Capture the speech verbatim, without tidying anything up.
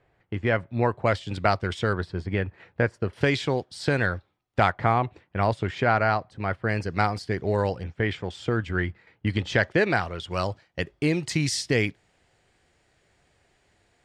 if you have more questions about their services. Again, that's the facial center dot com. And also shout out to my friends at Mountain State Oral and Facial Surgery. You can check them out as well at M T State